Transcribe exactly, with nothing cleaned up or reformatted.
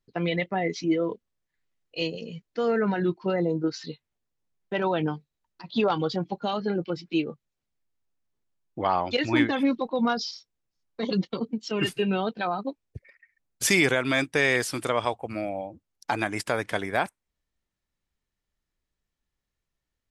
también he padecido eh, todo lo maluco de la industria. Pero bueno, aquí vamos, enfocados en lo positivo. Wow, ¿Quieres muy contarme un poco más, perdón, sobre tu nuevo trabajo? sí, realmente es un trabajo como analista de calidad.